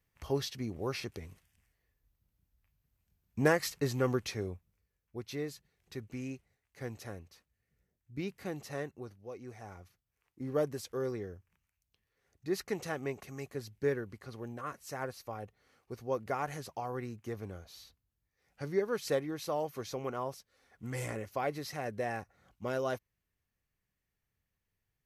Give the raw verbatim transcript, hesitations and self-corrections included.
supposed to be worshiping. Next is number two, which is to be content. Be content with what you have. We read this earlier. Discontentment can make us bitter because we're not satisfied with what God has already given us. Have you ever said to yourself or someone else, man, if I just had that, my life